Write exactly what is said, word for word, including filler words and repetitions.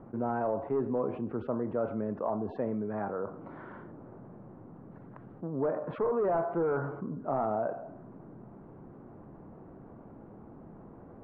denial of his motion for summary judgment on the same matter. Shortly after uh,